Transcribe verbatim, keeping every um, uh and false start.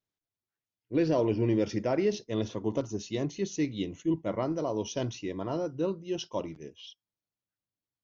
Les aules universitàries en les facultats de ciències seguien fil per randa la docència emanada del Dioscòrides.